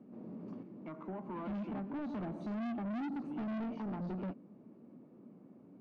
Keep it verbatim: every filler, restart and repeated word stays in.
Nuestra cooperación también se extiende al ámbito